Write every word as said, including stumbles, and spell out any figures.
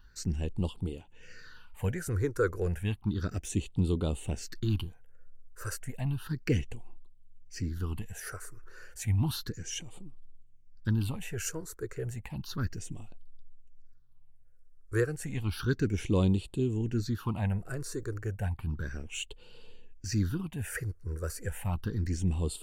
noch mehr. Vor diesem Hintergrund wirken ihre Absichten sogar fast edel, fast wie eine Vergeltung. Sie würde es schaffen, sie musste es schaffen. Eine solche Chance bekäme sie kein zweites Mal. Während sie ihre Schritte beschleunigte, wurde sie von einem einzigen Gedanken beherrscht. Sie würde finden, was ihr Vater in diesem Haus